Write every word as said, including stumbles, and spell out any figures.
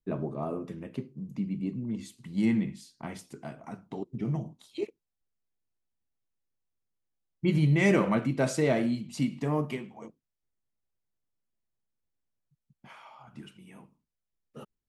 el abogado, tener que dividir mis bienes a, este, a, a todo. Yo no quiero. Mi dinero, maldita sea, y si tengo que... Oh, Dios mío.